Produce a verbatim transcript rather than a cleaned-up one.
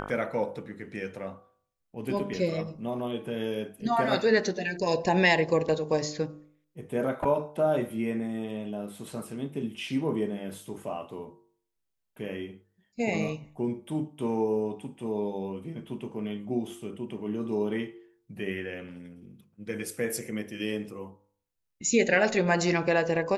terracotta più che pietra. Ho detto Ok. pietra? No, no, è, te- è No, no, tu hai terra- detto terracotta, a me ha ricordato questo. è terracotta e viene, la- sostanzialmente il cibo viene stufato, ok? Con, Ok. con tutto, tutto, viene tutto con il gusto e tutto con gli odori delle, delle spezie che metti dentro. Sì, e tra l'altro immagino che la terracotta